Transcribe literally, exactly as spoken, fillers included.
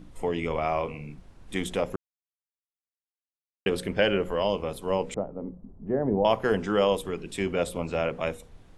before you go out and do stuff. It was competitive for all of us. We're all trying. Jeremy Walker and Drew Ellis were the two best ones at it by